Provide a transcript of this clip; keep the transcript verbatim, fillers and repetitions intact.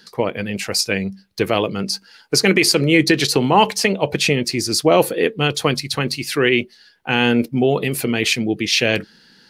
Quite an interesting development. There's going to be some new digital marketing opportunities as well for I T M A twenty twenty-three, and more information will be shared.